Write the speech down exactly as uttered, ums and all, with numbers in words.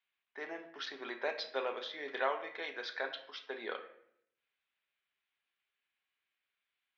Tenen possibilitats d'elevació hidràulica i descans posterior.